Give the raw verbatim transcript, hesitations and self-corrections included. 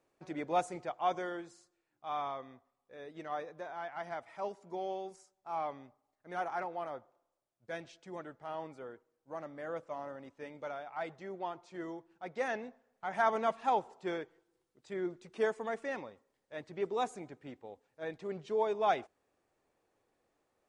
to be a blessing to others. Um, uh, you know, I, I have health goals. Um, I mean, I, I don't want to bench two hundred pounds or run a marathon or anything, but I, I do want to, again, I have enough health to, to, to care for my family and to be a blessing to people and to enjoy life.